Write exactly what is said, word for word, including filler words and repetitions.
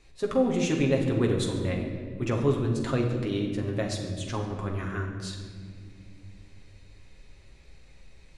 Suppose you should be left a widow someday, with your husband's title deeds and investments thrown upon your hands.